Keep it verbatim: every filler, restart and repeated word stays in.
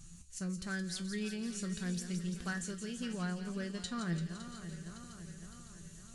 Sometimes reading, sometimes thinking placidly, he whiled away the time.